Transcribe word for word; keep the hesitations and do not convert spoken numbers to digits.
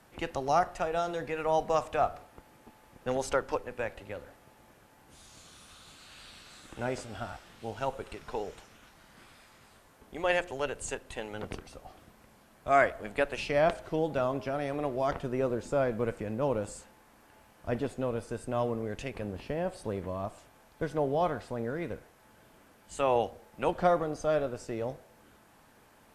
get the Loctite on there, get it all buffed up. Then we'll start putting it back together. Nice and hot. We'll help it get cold. You might have to let it sit ten minutes or so. All right, we've got the shaft cooled down. Johnny, I'm going to walk to the other side, but if you notice, I just noticed this now when we were taking the shaft sleeve off, there's no water slinger either. So, no carbon side of the seal.